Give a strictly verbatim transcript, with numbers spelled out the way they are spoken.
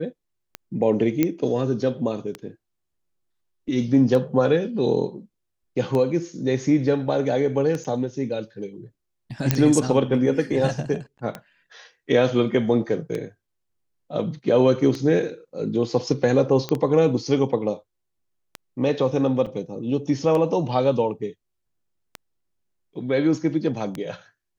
पे बाउंड्री की, तो वहां से जंप मारते थे। एक दिन जंप मारे तो क्या हुआ कि जैसे ही जंप मार के आगे बढ़े, सामने से ही गार्ड खड़े हो गए। इसलिए अरे उनको खबर कर सामने दिया था कि यहाँ से, हाँ, यहाँ से लड़के बंक करते हैं। अब क्या हुआ कि उसने जो सबसे पहला था उसको पकड़ा, दूसरे को पकड़ा। मैं चौथे नंबर पे था, जो तीसरा वाला था वो भागा दौड़ के, तो मैं भी उसके पीछे भाग गया।